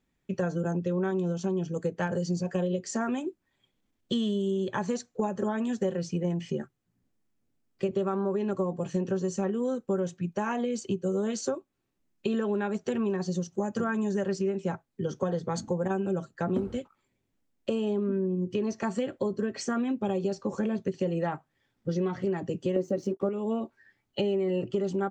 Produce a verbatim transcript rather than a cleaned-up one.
durante un año, dos años, lo que tardes en sacar el examen, y haces cuatro años de residencia, que te van moviendo como por centros de salud, por hospitales y todo eso. Y luego, una vez terminas esos cuatro años de residencia, los cuales vas cobrando, lógicamente, eh, tienes que hacer otro examen para ya escoger la especialidad. Pues imagínate, quieres ser psicólogo, en el, quieres una